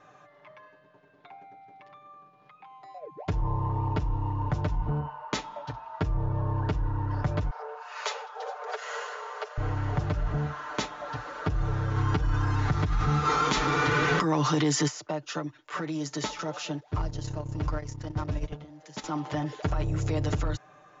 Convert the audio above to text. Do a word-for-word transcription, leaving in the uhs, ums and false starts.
Girlhood is a spectrum, pretty is destruction. I just fell from grace, then I made it into something. Fight you fear the first